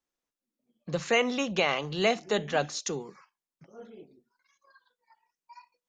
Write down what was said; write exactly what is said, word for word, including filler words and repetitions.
The friendly gang left the drug store.